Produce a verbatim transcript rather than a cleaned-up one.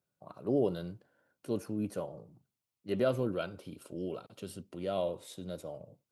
啊。如果我能做出一种，也不要说软体服务啦，就是不要是那种